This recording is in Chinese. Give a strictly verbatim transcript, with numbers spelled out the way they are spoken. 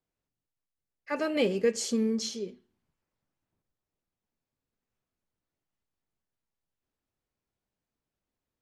他的哪一个亲戚？